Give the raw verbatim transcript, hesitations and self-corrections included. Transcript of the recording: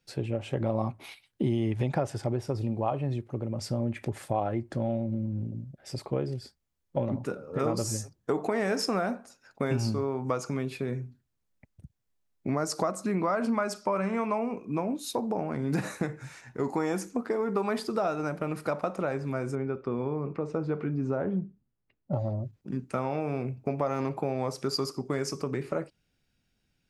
Você já chega lá. E vem cá, você sabe essas linguagens de programação, tipo Python, essas coisas? Ou não? Então, Tem eu, nada a ver. s- eu conheço, né? Uhum. Conheço basicamente umas quatro linguagens, mas porém eu não, não sou bom ainda. Eu conheço porque eu dou uma estudada, né? Para não ficar para trás, mas eu ainda tô no processo de aprendizagem. Aham. Então, comparando com as pessoas que eu conheço, eu tô bem fraquinho.